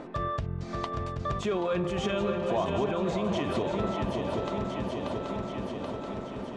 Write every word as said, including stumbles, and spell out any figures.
救恩之声广播中心制作。